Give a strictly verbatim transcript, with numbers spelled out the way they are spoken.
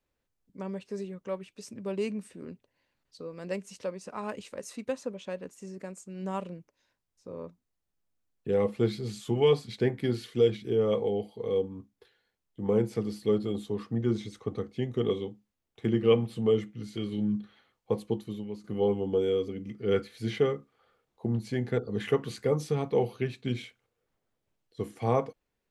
Man möchte sich auch, glaube ich, ein bisschen überlegen fühlen. So, man denkt sich, glaube ich, so, ah, ich weiß viel besser Bescheid als diese ganzen Narren. So, Ja, vielleicht ist es sowas. Ich denke, es ist vielleicht eher auch, ähm, du meinst halt, dass Leute in Social Media sich jetzt kontaktieren können. Also Telegram zum Beispiel ist ja so ein Hotspot für sowas geworden, wo man ja so relativ sicher kommunizieren kann. Aber ich glaube, das Ganze hat auch richtig so Fahrt